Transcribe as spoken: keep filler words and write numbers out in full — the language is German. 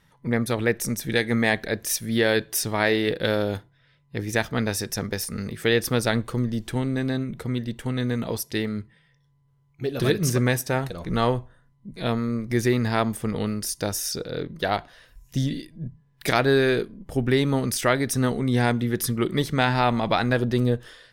Und wir haben es auch letztens wieder gemerkt, als wir zwei, äh, ja, wie sagt man das jetzt am besten? Ich will jetzt mal sagen, Kommilitoninnen, Kommilitoninnen aus dem dritten Semester, genau, genau ähm, gesehen haben von uns, dass, äh, ja, die gerade Probleme und Struggles in der Uni haben, die wir zum Glück nicht mehr haben, aber andere Dinge